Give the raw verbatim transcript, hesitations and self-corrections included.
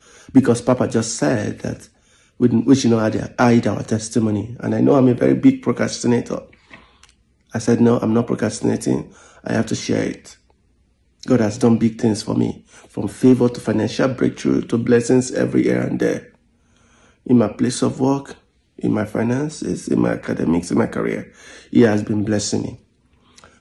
Because Papa just said that we, we should not hide our testimony. And I know I'm a very big procrastinator. I said, no, I'm not procrastinating. I have to share it. God has done big things for me, from favor to financial breakthrough to blessings every here and there. In my place of work, in my finances, in my academics, in my career, He has been blessing me.